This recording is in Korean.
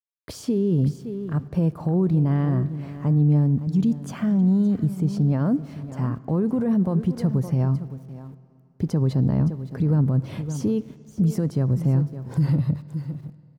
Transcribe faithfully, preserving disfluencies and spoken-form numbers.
혹시 앞에 거울이나 아니면 유리창이 있으시면 자, 얼굴을 한번 비춰 보세요. 비춰 보셨나요? 그리고 한번 씩 미소 지어 보세요.